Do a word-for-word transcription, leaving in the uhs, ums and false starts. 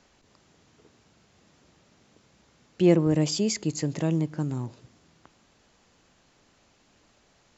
первый российский центральный канал